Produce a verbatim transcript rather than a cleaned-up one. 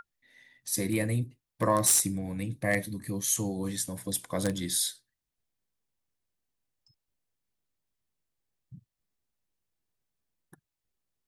Seria nem próximo, nem perto do que eu sou hoje se não fosse por causa disso.